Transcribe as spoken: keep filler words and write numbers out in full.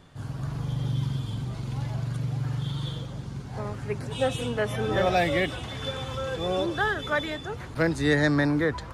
कितना सुंदर सुंदर ये वाला है गेट तो सुंदर करिए तो फ्रेंड्स, ये है मेन गेट।